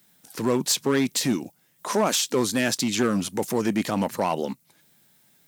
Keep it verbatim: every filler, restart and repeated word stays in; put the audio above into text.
Throat spray two. Crush those nasty germs before they become a problem.